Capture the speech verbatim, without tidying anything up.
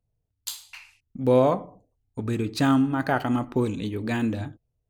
Boo obedo cam ma kaka mapol i Uganda